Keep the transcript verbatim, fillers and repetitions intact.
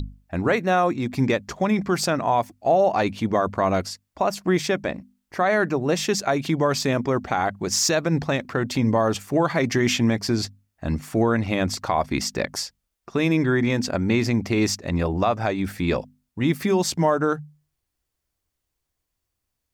And right now, you can get twenty percent off all I Q Bar products, plus free shipping. Try our delicious I Q Bar sampler pack with seven plant protein bars, four hydration mixes, and four enhanced coffee sticks. Clean ingredients, amazing taste, and you'll love how you feel. Refuel smarter.